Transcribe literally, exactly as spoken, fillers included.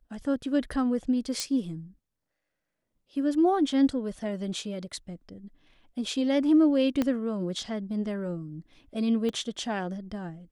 I thought you would come with me to see him." He was more gentle with her than she had expected, and she led him away to the room which had been their own, and in which the child had died.